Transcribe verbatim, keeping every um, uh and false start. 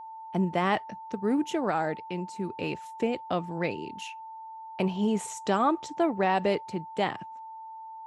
And that threw Gerard into a fit of rage, and he stomped the rabbit to death.